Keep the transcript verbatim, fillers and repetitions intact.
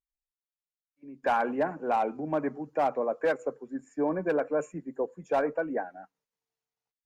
In Italia l'album ha debuttato alla terza posizione della classifica ufficiale italiana.